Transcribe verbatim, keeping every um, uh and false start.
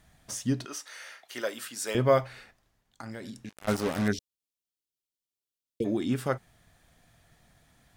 passiert ist. Khelaifi selber, also engagiert der UEFA